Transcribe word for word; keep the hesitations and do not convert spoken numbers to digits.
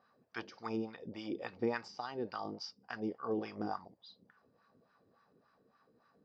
between the advanced cynodonts and the early mammals.